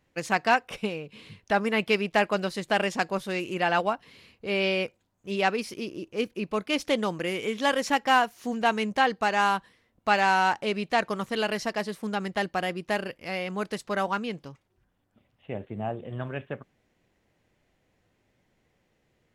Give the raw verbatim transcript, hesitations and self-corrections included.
resaca, que también hay que evitar cuando se está resacoso ir al agua. Eh, y, habéis, y, y, ¿Y por qué este nombre? ¿Es la resaca fundamental para, para evitar, conocer las resacas es fundamental para evitar eh, muertes por ahogamiento? Sí, al final el nombre este